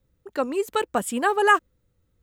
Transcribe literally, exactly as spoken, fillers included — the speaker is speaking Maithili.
कमीज पर पसीना वला?